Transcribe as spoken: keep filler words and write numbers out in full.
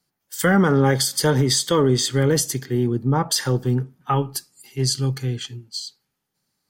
Fairman likes to tell his stories realistically with maps helping out his locations.